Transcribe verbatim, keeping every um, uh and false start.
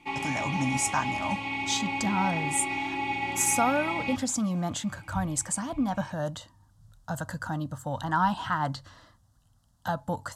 like a little mini spaniel. She does. So interesting you mentioned Kokonis, because I had never heard of a Kokoni before, and I had a book